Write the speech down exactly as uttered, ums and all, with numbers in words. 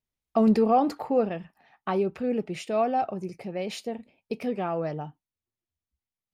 Aunc duront cuorer ha jeu prü la pistola ord il cavester e cargau ella.